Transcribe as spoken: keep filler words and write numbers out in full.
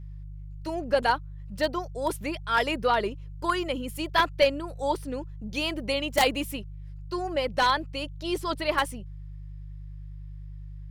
ਤੂੰ ਗਧਾ। ਜਦੋਂ ਉਸ ਦੇ ਆਲੇ ਦੁਆਲੇ ਕੋਈ ਨਹੀਂ ਸੀ ਤਾਂ ਤੈਨੂੰ ਉਸ ਨੂੰ ਗੇਂਦ ਦੇਣੀ ਚਾਹੀਦੀ ਸੀ। ਤੂੰ ਮੈਦਾਨ 'ਤੇ ਕੀ ਸੋਚ ਰਿਹਾ ਸੀ?